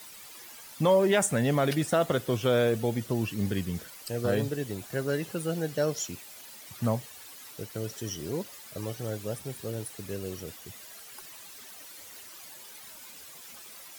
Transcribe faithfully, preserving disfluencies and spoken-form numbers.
No jasné, nemali by sa, pretože bol by to už inbreeding. Treba Hej. inbreeding. Treba rýchlo zohnať ďalších. No. Preto ešte žijú a môžeme mať vlastné slovenské biele užovky.